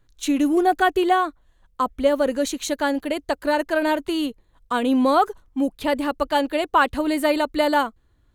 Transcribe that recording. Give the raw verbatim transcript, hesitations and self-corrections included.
चिडवू नका तिला. आपल्या वर्गशिक्षकांकडे तक्रार करणार ती आणि मग मुख्याध्यापकांकडे पाठवले जाईल आपल्याला.